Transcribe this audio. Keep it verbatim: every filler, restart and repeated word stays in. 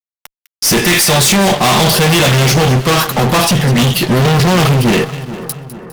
Cette extension a entraîné l'aménagement du parc en partie publique le longeant la rivière.